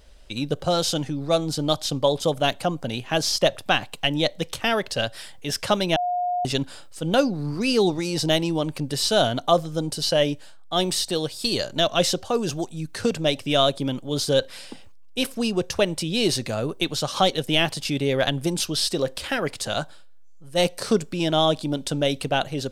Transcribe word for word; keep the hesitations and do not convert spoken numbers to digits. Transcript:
The person who runs the nuts and bolts of that company has stepped back, and yet the character is coming out for no real reason anyone can discern other than to say, I'm still here. Now, I suppose what you could make the argument was that if we were twenty years ago, it was the height of the Attitude Era and Vince was still a character, there could be an argument to make about his